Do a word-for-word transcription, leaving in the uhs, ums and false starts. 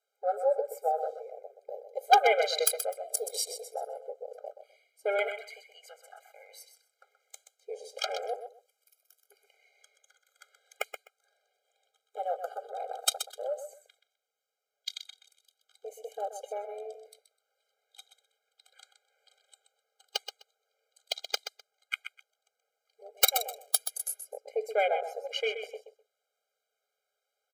One fourth is smaller than the other, but it's not very much difference. I think it's just smaller than the other. So we're going to take these ones out first. So here's a total. I don't come right off like this. You see how it's turning? Okay. So it takes right off, so the tree.